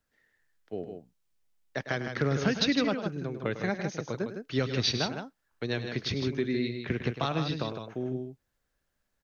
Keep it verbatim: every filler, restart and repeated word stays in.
뭐 약간 그런 설치류 같은 걸 생각했었거든? 비어캣이나? 왜냐면 그 친구들이 그렇게 빠르지도 않고